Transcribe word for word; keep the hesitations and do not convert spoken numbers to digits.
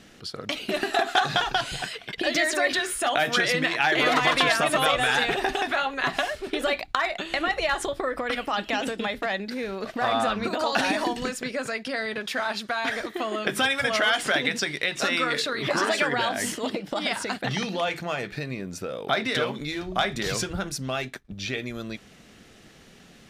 episode. He just are just self-written. I, I wrote a bunch of stuff about Matt. about Matt. He's like, I am I the asshole for recording a podcast with my friend who rags um, on me the whole time? Homeless because I carried a trash bag full of. It's not even clothes. a trash bag. It's a it's a, a grocery bag. It's just like a Ralph's like plastic yeah. bag. You like my opinions though. I do. Don't you? I do. Sometimes Mike genuinely.